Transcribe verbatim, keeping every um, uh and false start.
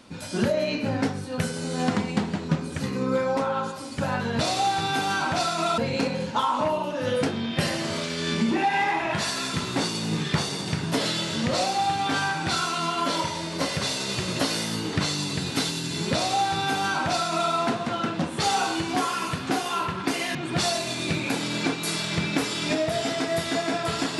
Lay down to play, cigarette watch to find it. Oh, I hold it, yeah. Oh, oh, someone talking to me, yeah.